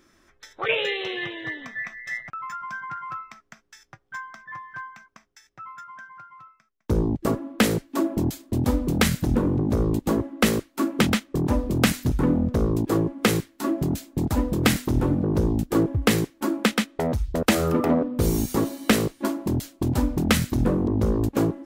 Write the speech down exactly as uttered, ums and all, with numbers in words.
Whee!